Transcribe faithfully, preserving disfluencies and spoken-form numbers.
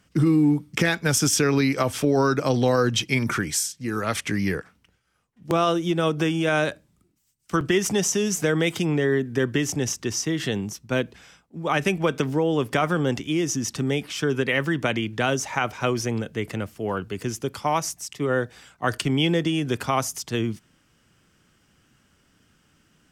who can't necessarily afford a large increase year after year? Well, you know, the uh, for businesses, they're making their, their business decisions. But I think what the role of government is, is to make sure that everybody does have housing that they can afford, because the costs to our, our community, the costs to